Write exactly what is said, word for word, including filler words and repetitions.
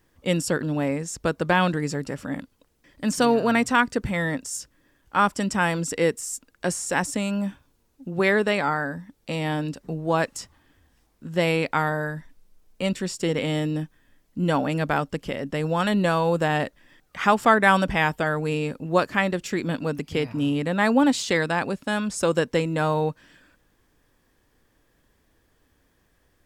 in certain ways, but the boundaries are different. And so yeah. when I talk to parents, oftentimes it's assessing where they are and what they are interested in knowing about the kid. They want to know that how far down the path are we? What kind of treatment would the kid yeah. need? And I want to share that with them so that they know